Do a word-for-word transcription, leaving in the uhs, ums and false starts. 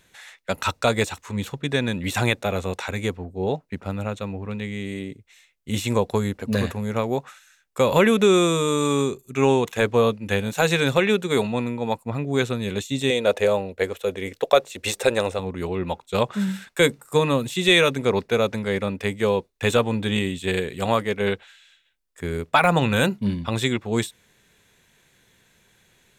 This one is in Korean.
그러니까 각각의 작품이 소비되는 위상에 따라서 다르게 보고 비판을 하자 뭐 그런 얘기이신 거 거의 백 퍼센트 네. 동의를 하고 그러니까 헐리우드로 대변되는 사실은 헐리우드가 욕먹는 것만큼 한국에서는 예를 들어 씨제이나 대형 배급사들이 똑같이 비슷한 양상으로 욕을 먹죠. 음. 그러니까 그거는 씨제이라든가 롯데라든가 이런 대기업 대자본들이 이제 영화계를 그 빨아먹는 음. 방식을 보고 있